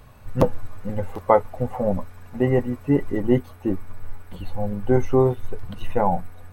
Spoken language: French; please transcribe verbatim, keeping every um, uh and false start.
Non, il ne faut pas confondre l'égalité et l'équité, qui sont deux choses différentes.